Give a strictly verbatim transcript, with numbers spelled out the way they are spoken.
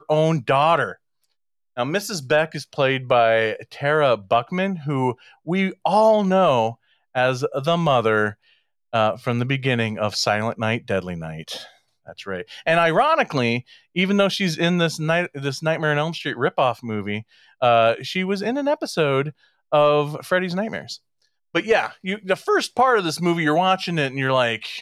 own daughter. Now, Missus Beck is played by Tara Buckman, who we all know as the mother uh, from the beginning of Silent Night, Deadly Night. That's right. And ironically, even though she's in this night, this Nightmare on Elm Street ripoff movie, uh, she was in an episode of Freddy's Nightmares. But yeah, you, the first part of this movie, you're watching it and you're like,